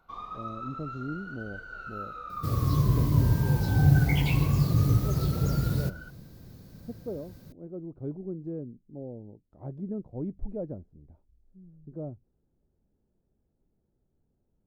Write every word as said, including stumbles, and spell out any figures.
어, 인천 주민 뭐 뭐 했어요. 그래가지고 결국은 이제 뭐 아기는 거의 포기하지 않습니다. 음. 그러니까